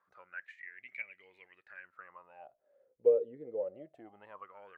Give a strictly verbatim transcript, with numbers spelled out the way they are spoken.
until next year. And he kind of goes over the time frame on that. But you can go on YouTube, and they have like all their